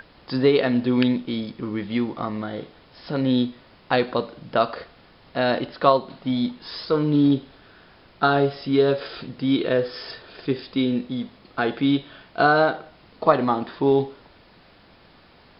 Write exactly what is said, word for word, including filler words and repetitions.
Today I'm doing a review on my Sony iPod dock. Uh, it's called the Sony I C F D S fifteen E I P. Uh, quite a mouthful.